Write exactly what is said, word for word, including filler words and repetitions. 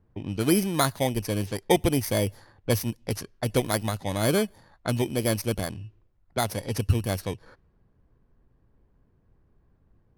The reason Macron gets in is they openly say, listen, it's, I don't like Macron either, I'm voting against Le Pen. That's it, it's a protest vote.